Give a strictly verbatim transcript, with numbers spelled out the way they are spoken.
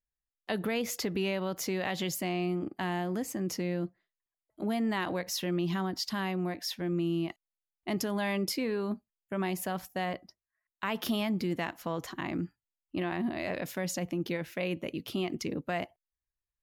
a grace to be able to, as you're saying, uh, listen to when that works for me, how much time works for me, and to learn too for myself that I can do that full time. You know, at first I think you're afraid that you can't do, but